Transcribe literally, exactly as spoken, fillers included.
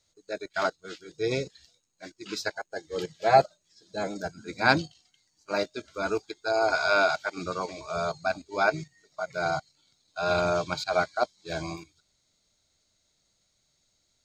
dari Caleg B P D nanti bisa kategori berat, sedang dan ringan. Setelah itu baru kita uh, akan mendorong uh, bantuan kepada uh, masyarakat yang